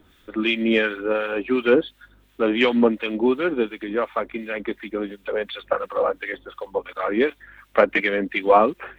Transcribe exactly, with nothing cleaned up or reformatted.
línies d'ajudes les havíem mantingudes des que jo fa quinze anys que estic a l'Ajuntament s'estan aprovant aquestes convocatòries, pràcticament igual,